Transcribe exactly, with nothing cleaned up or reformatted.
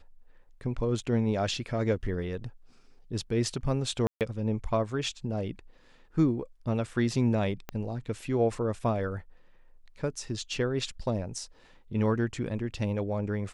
composed during the Ashikaga period, is based upon the story of an impoverished knight who, on a freezing night and lack of fuel for a fire, cuts his cherished plants in order to entertain a wandering